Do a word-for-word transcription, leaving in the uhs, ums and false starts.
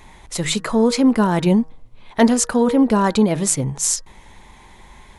So she called him Guardian, and has called him Guardian ever since.